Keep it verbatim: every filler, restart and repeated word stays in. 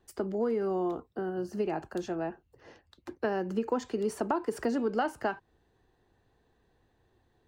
з тобою е, звірятка живе. Е, дві кошки, дві собаки. Скажи, будь ласка,